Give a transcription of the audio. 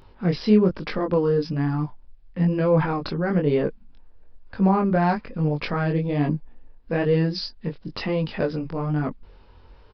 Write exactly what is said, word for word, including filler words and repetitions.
I see what the trouble is now, and know how to remedy it. Come on back and we'll try it again. That is, if the tank hasn't blown up.